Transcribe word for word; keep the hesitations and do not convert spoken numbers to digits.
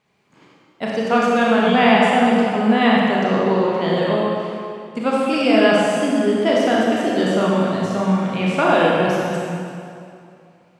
Efter ett tag så började man läsa mycket på nätet och, och grejer. Och det var flera sidor, svenska sidor, som, som är för bröstmjölksen.